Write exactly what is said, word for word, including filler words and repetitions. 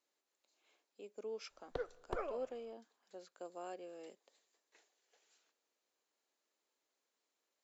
игрушка которая разговаривает